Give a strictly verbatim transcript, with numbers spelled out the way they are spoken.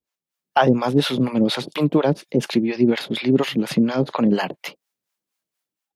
Además de sus numerosas pinturas, escribió diversos libros relacionados con el arte.